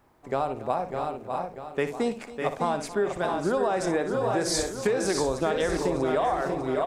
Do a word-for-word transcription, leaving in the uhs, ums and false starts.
God of the Bible, God of the Bible. They think they upon think spirituality, realizing that this physical is not everything we are.